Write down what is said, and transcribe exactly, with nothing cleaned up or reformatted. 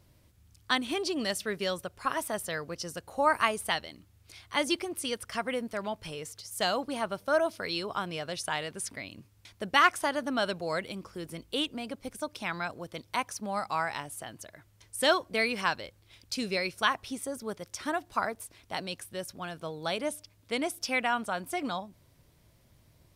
Unhinging this reveals the processor, which is a Core i seven. As you can see, it's covered in thermal paste, so we have a photo for you on the other side of the screen. The back side of the motherboard includes an eight megapixel camera with an Exmor R S sensor. So there you have it, two very flat pieces with a ton of parts that makes this one of the lightest, thinnest teardowns on Signal,